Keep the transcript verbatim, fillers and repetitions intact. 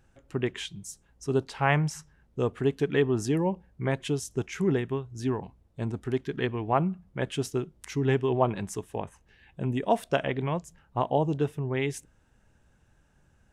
predictions. So the times the predicted label zero matches the true label zero, and the predicted label one matches the true label one, and so forth. And the off diagonals are all the different ways